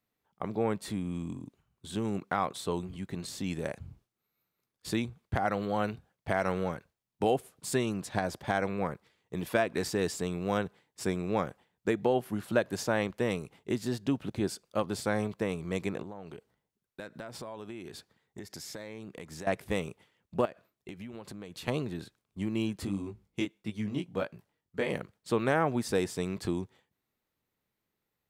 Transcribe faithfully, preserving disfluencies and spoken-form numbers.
I'm going to zoom out so you can see that. See, pattern one, pattern one. Both scenes has pattern one. In fact, it says scene one, scene one. They both reflect the same thing. It's just duplicates of the same thing, making it longer. That, that's all it is. It's the same exact thing. But if you want to make changes, you need to hit the unique button. Bam. So now we say scene two,